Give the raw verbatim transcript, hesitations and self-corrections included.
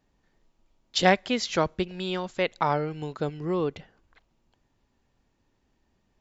Jack is dropping me off at Arumugam Road.